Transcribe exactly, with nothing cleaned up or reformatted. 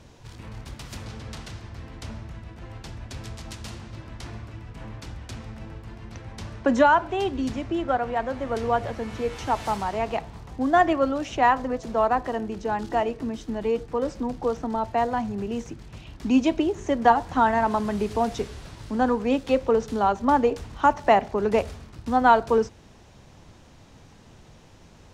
ਪੰਜਾਬ ਦੇ ਡੀਜੀਪੀ ਗੌਰਵ ਯਾਦਵ ਦੇ ਵੱਲੋਂ ਅੱਜ ਅਚਨਚੇਤ ਛਾਪਾ ਮਾਰਿਆ ਗਿਆ। ਉਹਨਾਂ ਦੇ ਵੱਲੋਂ ਸ਼ਹਿਰ ਦੇ ਵਿੱਚ ਦੌਰਾ ਕਰਨ ਦੀ ਜਾਣਕਾਰੀ ਕਮਿਸ਼ਨਰੇਟ ਪੁਲਿਸ ਨੂੰ ਕੁਝ ਸਮਾਂ ਪਹਿਲਾਂ ਹੀ ਮਿਲੀ ਸੀ। ਡੀਜੀਪੀ ਸਿੱਧਾ ਥਾਣਾ ਰਾਮਾ ਮੰਡੀ ਪਹੁੰਚੇ। ਉਹਨਾਂ ਨੂੰ ਵੇਖ ਕੇ ਪੁਲਿਸ ਮੁਲਾਜ਼ਮਾਂ ਦੇ ਹੱਥ ਪੈਰ ਫੁੱਲ ਗਏ। ਉਹਨਾਂ ਨਾਲ ਪੁਲਿਸ